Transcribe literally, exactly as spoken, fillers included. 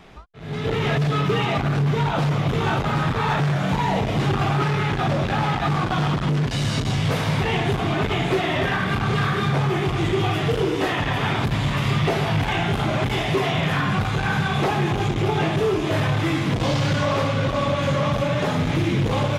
Keep